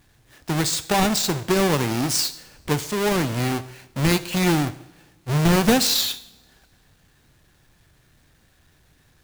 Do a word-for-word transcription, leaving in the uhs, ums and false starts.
The responsibilities before you make you nervous,